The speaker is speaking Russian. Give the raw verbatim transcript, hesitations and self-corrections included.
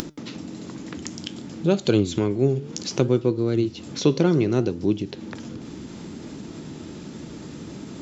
Завтра не смогу с тобой поговорить. С утра мне надо будет.